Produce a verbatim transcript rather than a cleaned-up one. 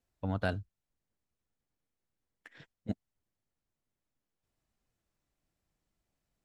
como tal.